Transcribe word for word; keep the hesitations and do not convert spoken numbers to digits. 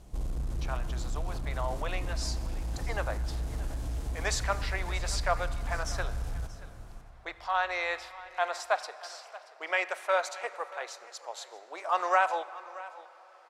The challenge has always been our willingness to innovate. In this country, we discovered penicillin. We pioneered anesthetics. We made the first hip replacements possible. We unraveled